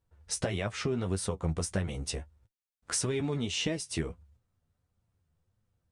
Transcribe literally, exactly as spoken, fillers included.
стоявшую на высоком постаменте. К своему несчастью,